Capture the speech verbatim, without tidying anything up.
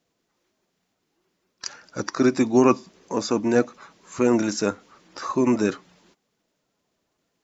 открытый город особняк фэнгельса thunder